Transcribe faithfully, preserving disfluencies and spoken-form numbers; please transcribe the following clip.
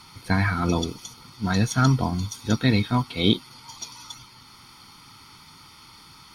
齋下路，買左三磅士多啤梨返屋企